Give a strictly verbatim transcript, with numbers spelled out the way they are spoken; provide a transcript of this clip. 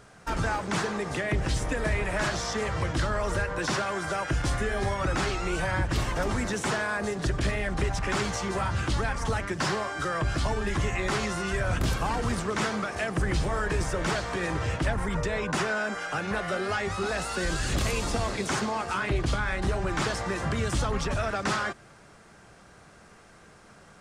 Albums in the game, still ain't had shit, but girls at the shows though still wanna meet me high. And we just signed in Japan, bitch, konnichiwa. Raps like a drunk girl, only getting easier. Always remember every word is a weapon. Every day done, another life lesson. Ain't talking smart, I ain't buying your investment. Be a soldier of the mind.